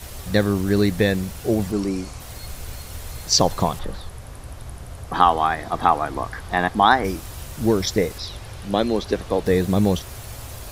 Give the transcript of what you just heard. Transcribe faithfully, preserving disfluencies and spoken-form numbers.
never really been overly self-conscious of how I of how I look. And at my worst days, my most difficult days, my most